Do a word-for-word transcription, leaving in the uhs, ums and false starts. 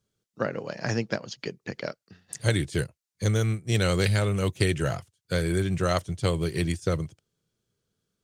right away. I think that was a good pickup. I do too. And then, you know, they had an okay draft. Uh, they didn't draft until the eighty-seventh